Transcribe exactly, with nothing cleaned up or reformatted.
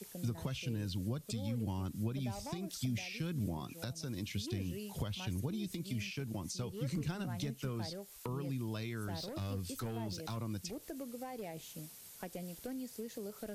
the question is, what do you want? What do you think you should want? That's an interesting question. What do you think you should want? So you can kind of get those early layers of goals out on the table.